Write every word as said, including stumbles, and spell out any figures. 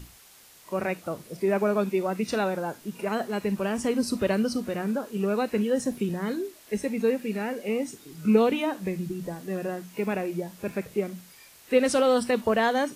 Correcto, estoy de acuerdo contigo, has dicho la verdad. Y que la temporada se ha ido superando, superando, y luego ha tenido ese final, ese episodio final es gloria bendita, de verdad, qué maravilla, perfección. Tiene solo dos temporadas